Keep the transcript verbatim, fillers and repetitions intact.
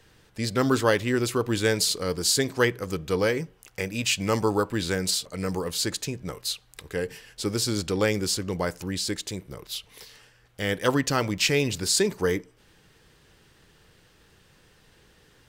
These numbers right here, this represents uh, the sync rate of the delay, and each number represents a number of sixteenth notes. Okay, so this is delaying the signal by three sixteenth notes. And every time we change the sync rate,